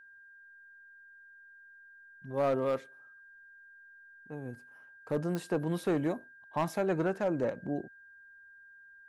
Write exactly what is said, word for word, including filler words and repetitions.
Var var. Evet. Kadın işte bunu söylüyor. Hansel ile Gretel de bu